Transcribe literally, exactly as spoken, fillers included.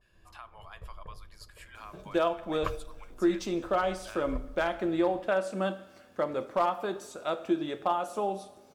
haben, auch einfach aber so dieses Gefühl haben wollen, dealt with preaching Christ from back in the Old Testament, from the prophets up to the apostles.